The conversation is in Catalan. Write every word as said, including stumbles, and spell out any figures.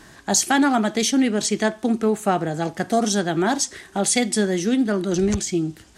Es fan a la mateixa Universitat Pompeu Fabra del catorze de març al setze de juny del dos mil cinc.